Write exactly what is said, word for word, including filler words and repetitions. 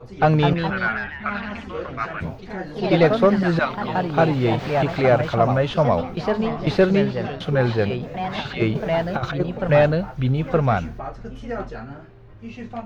आंनि इलेक्सन बिजाब फारियै डिक्लेयार खालामनाय समाव बिसोरनि चेनेलजों आखाइ खबनायानो बिनि फोरमान।